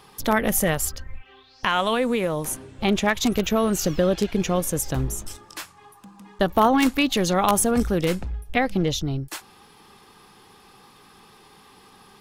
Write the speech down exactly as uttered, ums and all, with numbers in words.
start assist, alloy wheels, and traction control and stability control systems. The following features are also included: air conditioning,